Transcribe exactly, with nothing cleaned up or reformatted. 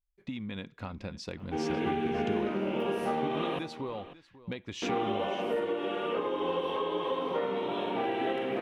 fifty-minute content segments that we've been doing. We believe this will make the show more